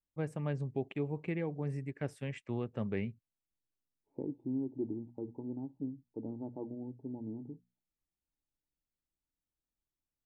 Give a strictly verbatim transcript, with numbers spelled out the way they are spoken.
conversa mais um pouquinho. Eu vou querer algumas indicações tuas também. Certinho, meu querido. A gente pode combinar sim. Podemos marcar algum outro momento.